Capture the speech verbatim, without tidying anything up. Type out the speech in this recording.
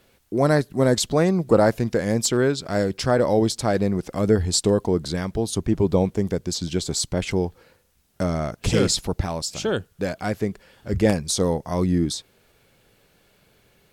When I when I explain what I think the answer is, I try to always tie it in with other historical examples so people don't think that this is just a special uh, case sure. for Palestine. Sure. That I think, again, so I'll use